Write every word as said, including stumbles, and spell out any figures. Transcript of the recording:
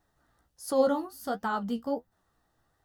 सोह्रौँ शताब्दीको